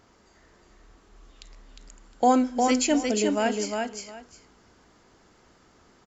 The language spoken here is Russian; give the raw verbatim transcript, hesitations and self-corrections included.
он зачем поливать